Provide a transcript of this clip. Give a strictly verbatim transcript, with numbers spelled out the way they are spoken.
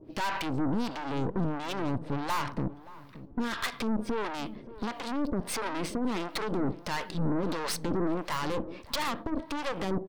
più vivibile o meno infollato. Ma attenzione, la prenotazione sarà introdotta in modo sperimentale già a partire dal